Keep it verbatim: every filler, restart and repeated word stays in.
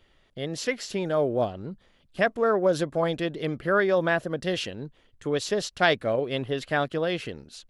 In sixteen oh one, Kepler was appointed imperial mathematician to assist Tycho in his calculations.